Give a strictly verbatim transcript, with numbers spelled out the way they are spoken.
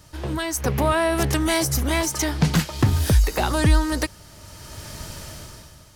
Мы с тобой в этом месте вместе. Ты говорил мне так.